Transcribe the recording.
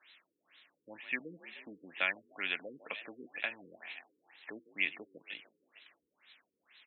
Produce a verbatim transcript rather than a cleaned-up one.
When students see design through the lens of physics and math, they see it differently.